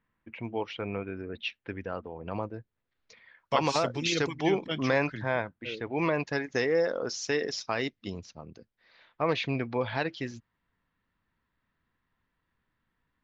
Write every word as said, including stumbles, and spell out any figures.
Bütün borçlarını ödedi ve çıktı, bir daha da oynamadı. Bak Ama işte bunu işte bu yapabiliyorsan çok ment kritik. ha Evet. işte bu mentaliteye se- sahip bir insandı. Ama şimdi bu herkes